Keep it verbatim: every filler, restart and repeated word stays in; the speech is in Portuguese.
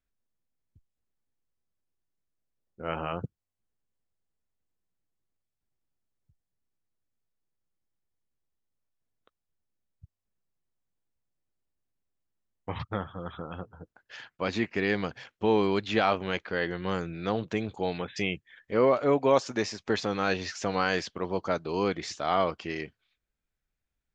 Aham. Pode crer, mano. Pô, eu odiava o McGregor, mano. Não tem como, assim. Eu, eu gosto desses personagens que são mais provocadores, tal, que